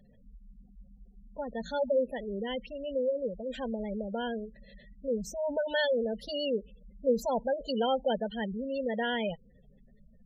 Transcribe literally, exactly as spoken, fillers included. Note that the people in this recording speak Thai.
กว่าจะเข้าบริษัทหนูได้พี่ไม่รู้ว่าหนูต้องทำอะไรมาบ้างหนูสู้มากๆเลยนะพี่หนูสอบตั้งกี่รอบกว่าจะผ่านที่นี่มาได้อะ